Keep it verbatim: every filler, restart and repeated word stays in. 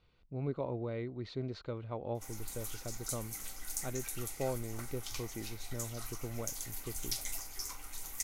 When we got away, we soon discovered how awful the surface had become. Added to the forenoon difficulties, the snow had become wet and sticky.